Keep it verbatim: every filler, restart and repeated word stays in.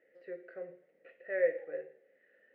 to compare it with.